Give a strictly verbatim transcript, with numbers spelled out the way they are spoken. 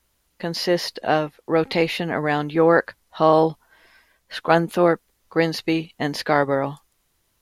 Consist of rotation around York, Hull, Scunthorpe, Grimsby and Scarborough.